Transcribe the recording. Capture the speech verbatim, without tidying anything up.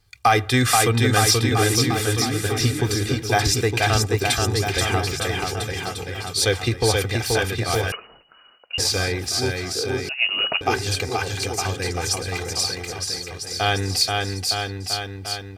I do fundamentally believe that people do the best they can with the tools that they have. They have, they have, they have. So people often get offended by say, say, say, I just get, I just get how they raise, how they raise, and and and and and.